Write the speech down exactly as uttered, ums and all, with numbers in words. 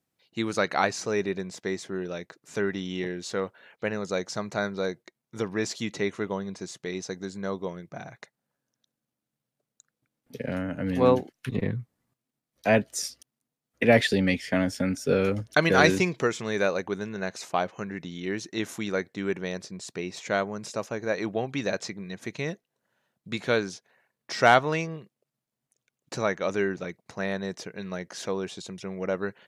he was like isolated in space for like thirty years. So Brendan was like, sometimes like the risk you take for going into space, like there's no going back. Yeah, I mean, well, yeah, that's it. Actually makes kind of sense, though. I mean, I think personally that like within the next five hundred years, if we like do advance in space travel and stuff like that, it won't be that significant because traveling to like other like planets and like solar systems and whatever